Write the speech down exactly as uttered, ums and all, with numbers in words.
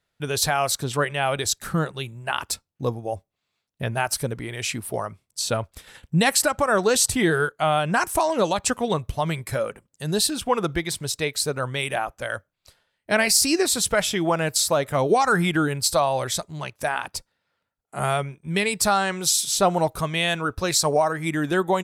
to this house because right now it is currently not livable. And that's going to be an issue for him. So next up on our list here, uh, not following electrical and plumbing code. And this is one of the biggest mistakes that are made out there. And I see this especially when it's like a water heater install or something like that. Um, many times someone will come in, replace a water heater. They're going